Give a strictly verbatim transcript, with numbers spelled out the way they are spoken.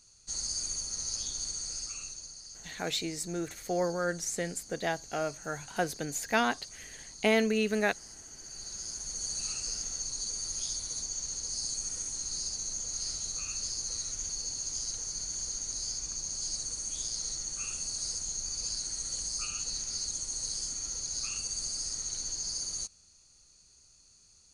how she's moved forward since the death of her husband Scott, and we even got